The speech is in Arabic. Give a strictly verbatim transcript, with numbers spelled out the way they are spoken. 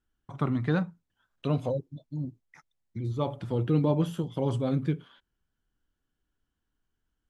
اكتر من كده. قلت لهم خلاص. بالظبط، فقلت لهم بقى بصوا خلاص بقى انت